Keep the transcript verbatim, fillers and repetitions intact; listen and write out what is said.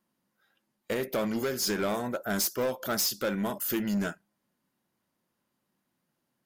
est en Nouvelle-Zélande un sport principalement féminin.